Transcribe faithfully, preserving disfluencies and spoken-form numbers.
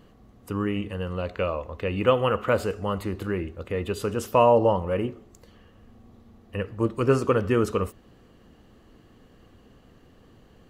three, and then let go. Okay, you don't want to press it one, two, three. Okay, just so just follow along. Ready? And it, what this is going to do is going to